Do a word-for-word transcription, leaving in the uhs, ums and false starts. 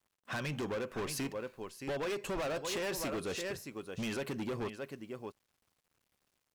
حمید دوباره پرسید بابای تو برات چه ارثی گذاشته؟ میرزا که دیگه